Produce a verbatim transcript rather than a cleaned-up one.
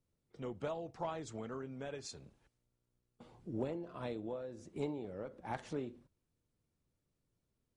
Nobel Prize winner in medicine. When I was in Europe, actually